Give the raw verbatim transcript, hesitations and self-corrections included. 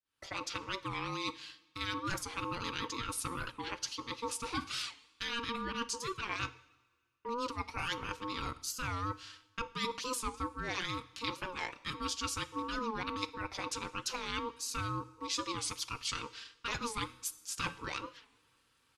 content regularly, and we also had a million ideas, so we have to keep making stuff. And in order to do that, we need recurring revenue. So a big piece of the why came from that. It was just like, we know we want to make more content over time, so we should be a subscription. That was like step one.